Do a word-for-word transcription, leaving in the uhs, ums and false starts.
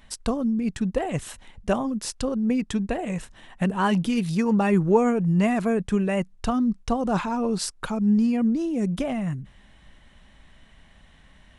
Stone me to death, don't stone me to death, and I'll give you my word never to let Tom Totherhouse come near me again."